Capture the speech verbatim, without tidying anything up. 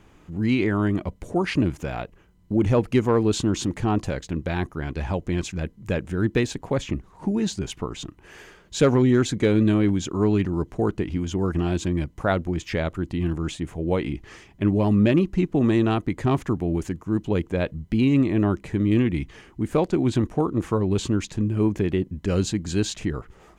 re-airing a portion of that would help give our listeners some context and background to help answer that, that very basic question. Who is this person? Several years ago, Noe was early to report that he was organizing a Proud Boys chapter at the University of Hawaii. And while many people may not be comfortable with a group like that being in our community, we felt it was important for our listeners to know that it does exist here.